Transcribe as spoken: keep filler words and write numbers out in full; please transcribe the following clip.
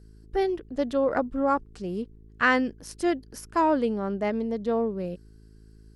opened the door abruptly and stood scowling on them in the doorway.